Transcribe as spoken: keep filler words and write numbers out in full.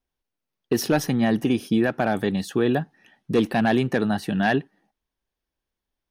Es la señal dirigida para Venezuela del canal internacional